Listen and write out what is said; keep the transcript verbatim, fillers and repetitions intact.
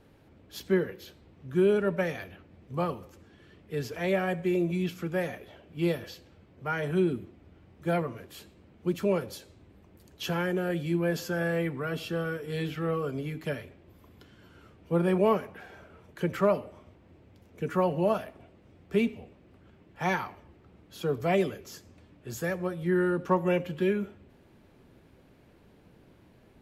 Spirits, good or bad? Both. Is A I being used for that? Yes. By who? Governments. Which ones? China, U S A, Russia, Israel, and the U K. What do they want? Control. Control what? People. How? Surveillance. Is that what you're programmed to do?